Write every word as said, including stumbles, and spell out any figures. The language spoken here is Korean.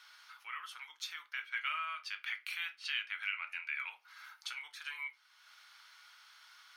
올해로 전국체육대회가 제백 회째 대회를 맞는데요. 전국체전